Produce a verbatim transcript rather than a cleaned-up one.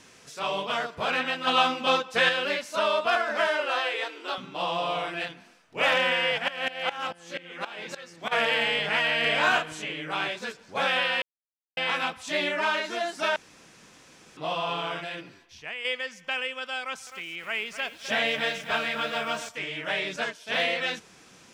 Sober, put him in the longboat till he's sober early in the morning. Way, hey, up she rises, way, hey, up she rises, way, and up she rises the morning. Shave his belly with a rusty razor, shave his belly with a rusty razor, shave his